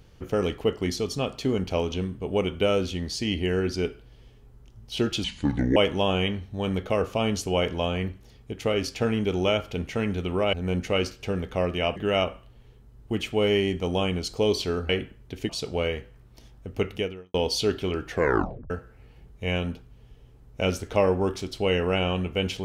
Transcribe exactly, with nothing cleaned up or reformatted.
fairly quickly, so it's not too intelligent, but what it does, you can see here, is it searches for the white line. When the car finds the white line, it tries turning to the left and turning to the right, and then tries to turn the car the opposite, figure out which way the line is closer, right, to fix it way. I put together a little circular chart, and as the car works its way around, eventually